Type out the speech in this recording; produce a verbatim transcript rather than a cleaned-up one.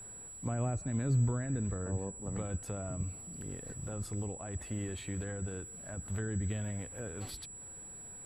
My last name is Brandenburg, oh, well, but um, yeah, that was a little I T issue there that at the very beginning, it's